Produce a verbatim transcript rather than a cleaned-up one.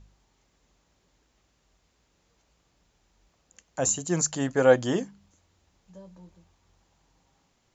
осетинские пироги